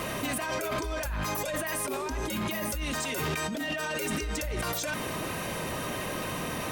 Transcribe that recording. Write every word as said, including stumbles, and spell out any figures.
quiser procurar, pois é só aqui que existe melhores D Js.